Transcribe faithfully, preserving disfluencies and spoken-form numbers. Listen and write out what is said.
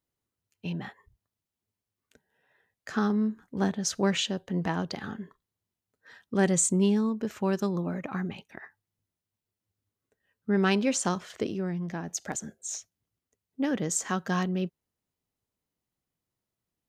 Amen. Come, let us worship and bow down. Let us kneel before the Lord our Maker. Remind yourself that you are in God's presence. Notice how God may